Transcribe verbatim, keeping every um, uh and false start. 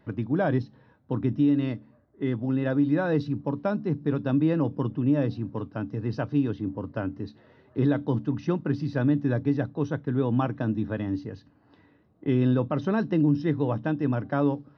particulares, porque tiene eh, vulnerabilidades importantes, pero también oportunidades importantes, desafíos importantes. Es la construcción precisamente de aquellas cosas que luego marcan diferencias. En lo personal tengo un sesgo bastante marcado